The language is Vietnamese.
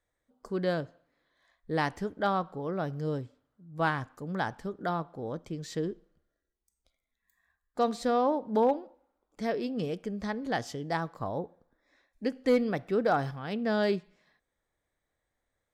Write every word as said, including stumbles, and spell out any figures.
Kuder là thước đo của loài người và cũng là thước đo của thiên sứ. Con số bốn theo ý nghĩa Kinh Thánh là sự đau khổ. Đức tin mà Chúa đòi hỏi nơi